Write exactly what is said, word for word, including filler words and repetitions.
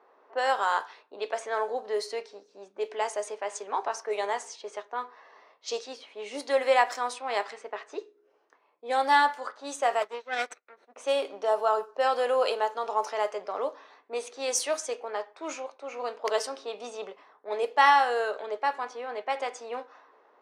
peur, à, il est passé dans le groupe de ceux qui, qui se déplacent assez facilement, parce qu'il y en a chez certains chez qui il suffit juste de lever l'appréhension et après c'est parti. Il y en a pour qui ça va déjà être un succès d'avoir eu peur de l'eau et maintenant de rentrer la tête dans l'eau. Mais ce qui est sûr, c'est qu'on a toujours, toujours une progression qui est visible. On n'est pas, euh, on n'est pas pointilleux, on n'est pas tatillon.